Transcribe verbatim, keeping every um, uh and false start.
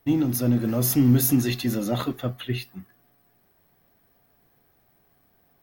Lenin und seine Genossen müssen sich dieser Sache verpflichten.